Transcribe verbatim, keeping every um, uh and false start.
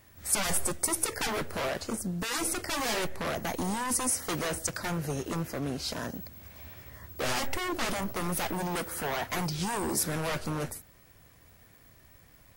So a statistical report is basically a report that uses figures to convey information. There are two important things that we look for and use when working with